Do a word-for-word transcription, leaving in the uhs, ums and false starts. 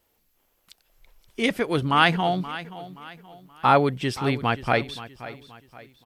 If it was my home, I would just leave my pipes